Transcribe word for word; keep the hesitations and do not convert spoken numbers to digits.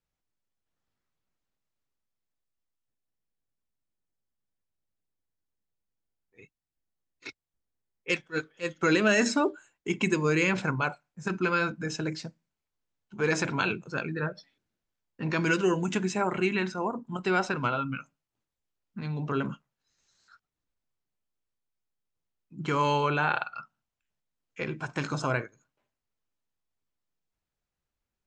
El, pro- el problema de eso es que te podría enfermar. Ese es el problema de esa elección. Te podría hacer mal, o sea, literal. En cambio, el otro, por mucho que sea horrible el sabor, no te va a hacer mal al menos. Ningún problema. Yo la, el pastel con sabor a caca.